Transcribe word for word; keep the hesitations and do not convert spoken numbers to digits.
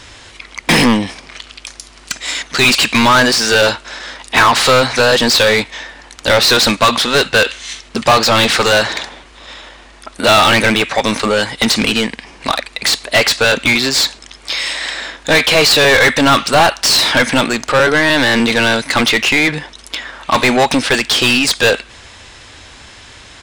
Please keep in mind this is a alpha version, so there are still some bugs with it, but the bugs are only for the they're only going to be a problem for the intermediate, like ex expert users. Okay, so open up that, open up the program, and you're going to come to your cube. I'll be walking through the keys, but